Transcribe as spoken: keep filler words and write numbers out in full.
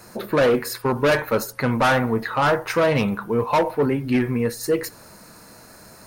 Salt flakes for breakfast combined with hard training will hopefully give me a six